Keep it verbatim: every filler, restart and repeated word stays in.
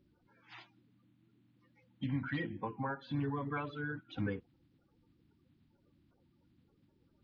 You can create bookmarks in your web browser to make